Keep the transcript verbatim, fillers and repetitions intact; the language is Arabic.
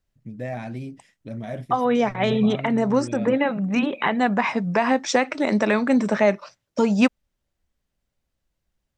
متضايق عليه لما عرفت اه يا ان هو عيني، انا عنده. بص زينب دي انا بحبها بشكل انت لا يمكن تتخيل. طيب